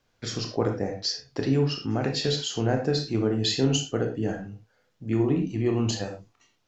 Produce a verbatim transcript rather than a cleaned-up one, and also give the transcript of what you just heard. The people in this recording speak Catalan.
Diversos quartets, trios, marxes, sonates i variacions per a piano, violí i violoncel.